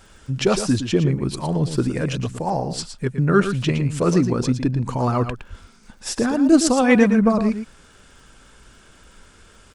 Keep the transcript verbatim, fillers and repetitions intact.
Just as Jimmy was almost to the edge of the falls, if Nurse Jane Fuzzy Wuzzy didn't call out, "Stand aside, everybody!"